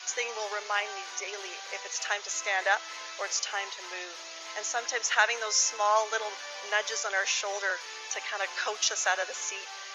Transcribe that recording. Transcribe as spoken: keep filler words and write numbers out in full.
This thing will remind me daily if it's time to stand up or it's time to move. And sometimes having those small little nudges on our shoulder to kind of coach us out of the seat